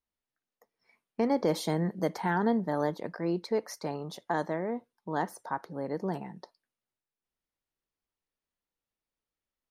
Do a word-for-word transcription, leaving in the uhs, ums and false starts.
In addition, the town and village agreed to exchange other, less populated land.